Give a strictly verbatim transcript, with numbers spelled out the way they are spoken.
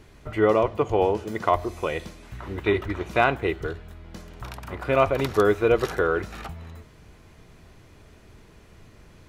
Drilled out the holes in the copper plate. I'm going to take a piece of sandpaper and clean off any burrs that have occurred.